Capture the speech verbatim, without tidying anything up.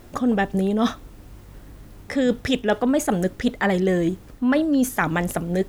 คนแบบนี้เนาะคือผิดแล้วก็ไม่สำนึกผิดอะไรเลยไม่มีสามัญสำนึก